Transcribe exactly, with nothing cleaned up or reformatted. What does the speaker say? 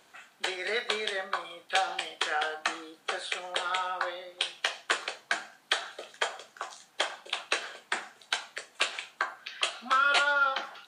धीरे धीरे मीठा मीठा गीत सुनावे। मारा